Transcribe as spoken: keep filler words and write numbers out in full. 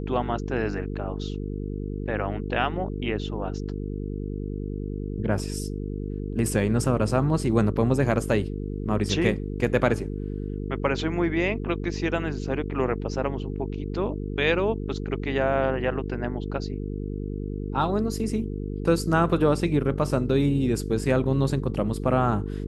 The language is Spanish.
Tú amaste desde el caos, pero aún te amo y eso basta. Gracias. Listo, ahí nos abrazamos y bueno, podemos dejar hasta ahí. Mauricio, sí. ¿qué, ¿qué te pareció? Me pareció muy bien, creo que sí era necesario que lo repasáramos un poquito, pero pues creo que ya, ya lo tenemos casi. Ah, bueno, sí, sí. Entonces nada, pues yo voy a seguir repasando y después si algo nos encontramos para